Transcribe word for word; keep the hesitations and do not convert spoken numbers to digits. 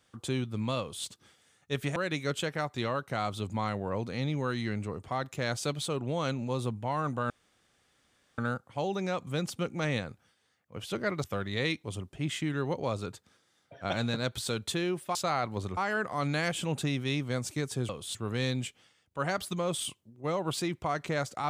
to the most. If you're ready, go check out the archives of My World anywhere you enjoy podcasts. Episode one was a barn burner holding up Vince McMahon. We've still got it to thirty-eight. Was it a pea shooter? What was it? Uh, and then episode two, side was it fired on national T V? Vince gets his revenge. Perhaps the most well-received podcast I've